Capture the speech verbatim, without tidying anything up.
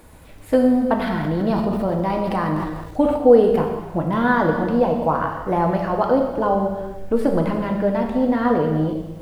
ซึ่งปัญหานี้เนี่ยคุณเฟิร์นได้มีการพูดคุยกับหัวหน้าหรือคนที่ใหญ่กว่าแล้วไหมคะว่าเอ้ยเรารู้สึกเหมือนทำงานเกินหน้าที่นะหรืออย่างนี้